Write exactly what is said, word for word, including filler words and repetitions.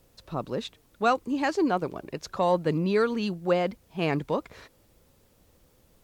It's published. Well, he has another one. It's called The Nearly Wed Handbook.